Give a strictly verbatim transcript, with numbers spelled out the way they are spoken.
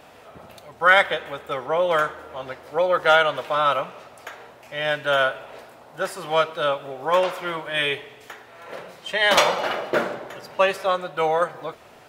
a bracket with the roller on the roller guide on the bottom, and uh, this is what uh, will roll through a channel that's placed on the door. Look,